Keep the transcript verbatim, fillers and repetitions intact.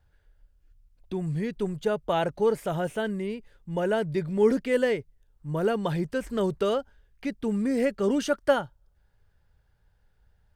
तुम्ही तुमच्या पार्कोर साहसांनी मला दिङ्गमूढ केलंय! मला माहीतच नव्हतं की तुम्ही हे करू शकता.